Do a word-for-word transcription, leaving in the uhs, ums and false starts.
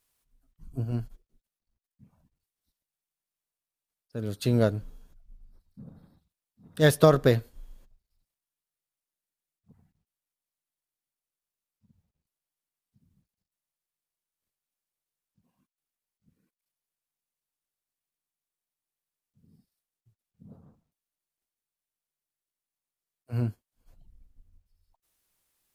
Ujú. Se los chingan. Es torpe. Ujú.